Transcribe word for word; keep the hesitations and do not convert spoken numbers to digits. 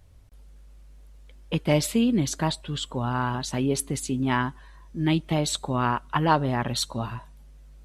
Eta ezin eskastuzkoa, saihestezina, nahitaezkoa, halabeharrezkoa.